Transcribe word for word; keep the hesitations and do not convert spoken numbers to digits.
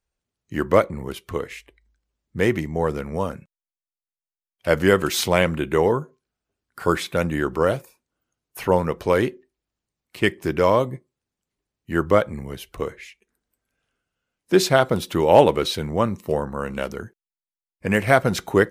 Your button was pushed, maybe more than one. Have you ever slammed a door, cursed under your breath, thrown a plate, kicked the dog? Your button was pushed. This happens to all of us in one form or another, and it happens quick